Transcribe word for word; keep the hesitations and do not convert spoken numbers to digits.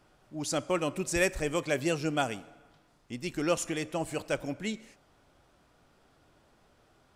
où saint Paul, dans toutes ses lettres, évoque la Vierge Marie. Il dit que lorsque les temps furent accomplis,